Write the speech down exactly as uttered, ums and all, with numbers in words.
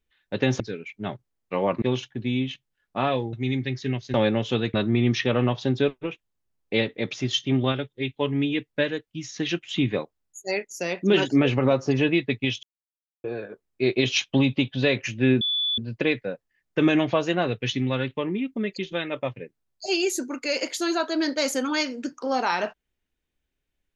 Atenção, euros. Não. Para a ordem deles que diz, ah, o mínimo tem que ser novecentos. Não, eu não sou daquele de mínimo chegar a novecentos euros. É, é preciso estimular a, a economia para que isso seja possível. Certo, certo. Mas, mas... mas verdade seja dita que estes, uh, estes políticos ecos de, de treta também não fazem nada para estimular a economia, como é que isto vai andar para a frente? É isso, porque a questão é exatamente essa, não é declarar